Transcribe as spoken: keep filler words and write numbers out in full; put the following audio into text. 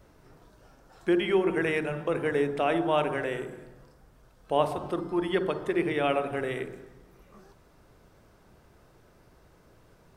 பெரியோர்களே, நண்பர்களே, தாய்மார்களே, பாசத்திற்குரிய பத்திரிகையாளர்களே,